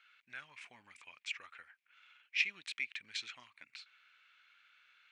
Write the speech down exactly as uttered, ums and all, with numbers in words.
Now a former thought struck her. She would speak to Missus Hawkins.